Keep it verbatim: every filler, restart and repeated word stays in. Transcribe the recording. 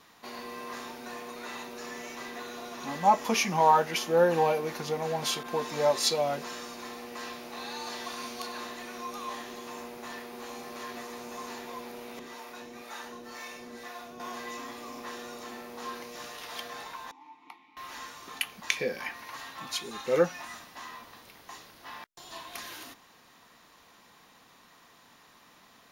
I'm not pushing hard, just very lightly because I don't want to support the outside. Okay, that's a little better.